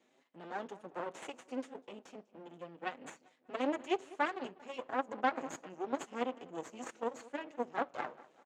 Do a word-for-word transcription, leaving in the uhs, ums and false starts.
an amount of about sixteen to eighteen million rands. Malema did finally pay off the balance, and rumors had it it was his close friend who helped out.